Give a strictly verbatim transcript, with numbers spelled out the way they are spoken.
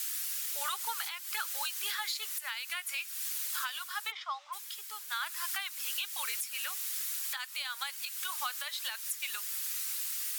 ওরকম একটা ঐতিহাসিক জায়গা যে ভালোভাবে সংরক্ষিত না থাকায় ভেঙে পড়েছিল, তাতে আমার একটু হতাশ লাগছিল।